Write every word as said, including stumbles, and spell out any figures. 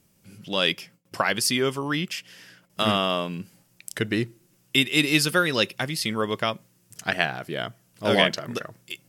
like privacy overreach. Mm. Um, Could be. It it is a very like. Have you seen RoboCop? I have, yeah, a okay. long time ago.